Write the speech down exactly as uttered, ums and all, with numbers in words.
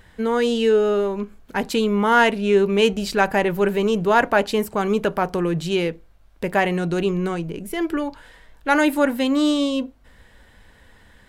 Noi, acei mari medici la care vor veni doar pacienți cu o anumită patologie pe care ne-o dorim noi, de exemplu, la noi vor veni